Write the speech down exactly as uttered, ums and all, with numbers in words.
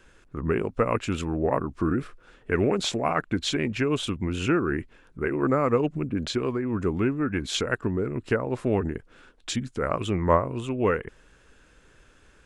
The mail pouches were waterproof, and once locked at Saint Joseph, Missouri, they were not opened until they were delivered in Sacramento, California, two thousand miles away.